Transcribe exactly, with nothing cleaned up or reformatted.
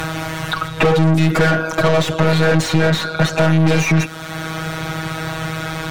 Tot indica que les presències estan més just